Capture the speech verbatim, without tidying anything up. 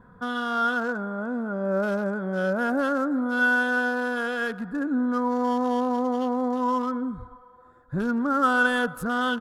دلون المارة